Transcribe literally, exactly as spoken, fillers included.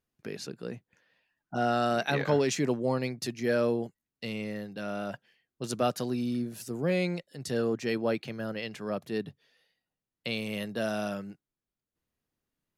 basically. Uh, Adam yeah. Cole issued a warning to Joe and uh, was about to leave the ring until Jay White came out and interrupted. And um,